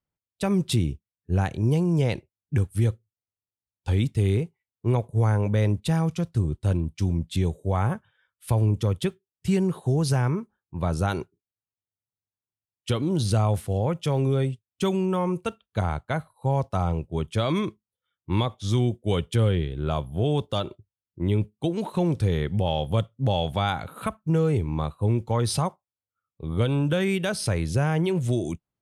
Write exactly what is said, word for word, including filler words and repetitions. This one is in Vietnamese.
chăm chỉ lại nhanh nhẹn được việc. Thấy thế, Ngọc Hoàng bèn trao cho Tử Thần chùm chìa khóa, phong cho chức Thiên Khố Giám và dặn: trẫm giao phó cho ngươi trông nom tất cả các kho tàng của trẫm. Mặc dù của trời là vô tận, nhưng cũng không thể bỏ vật bỏ vạ khắp nơi mà không coi sóc. Gần đây đã xảy ra những vụ